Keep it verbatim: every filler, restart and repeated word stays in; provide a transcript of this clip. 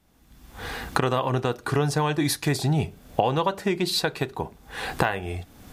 그러다 어느덧 그런 생활도 익숙해지니 언어가 트이기 시작했고 다행히